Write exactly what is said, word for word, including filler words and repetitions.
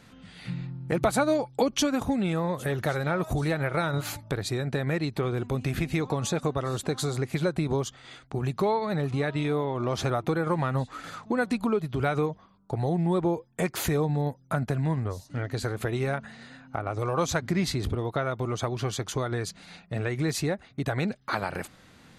El pasado ocho de junio, el cardenal Julián Herranz, presidente emérito del Pontificio Consejo para los Textos Legislativos, publicó en el diario L'Osservatore Romano un artículo titulado como un nuevo ecce homo ante el mundo, en el que se refería a la dolorosa crisis provocada por los abusos sexuales en la Iglesia y también a la reforma